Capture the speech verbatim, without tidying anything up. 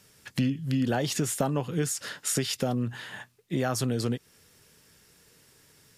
wie, wie leicht es dann noch ist, sich dann ja so eine, so eine